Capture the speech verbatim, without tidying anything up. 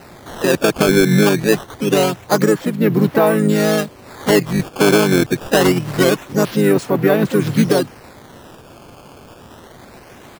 która agresywnie, brutalnie chodzi z korony tych starych drzew, znacznie je osłabiając, to już widać